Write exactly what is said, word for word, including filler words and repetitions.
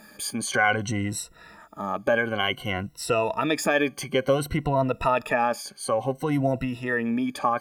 and strategies uh, better than I can. So I'm excited to get those people on the podcast. So hopefully you won't be hearing me talk